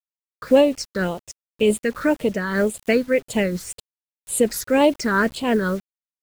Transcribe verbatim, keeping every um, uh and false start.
Quote. Is the crocodile's favorite toast. Subscribe to our channel.